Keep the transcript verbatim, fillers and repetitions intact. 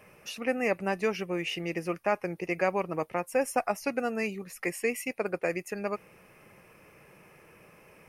воодушевлены обнадеживающими результатами переговорного процесса, особенно на июльской сессии подготовительного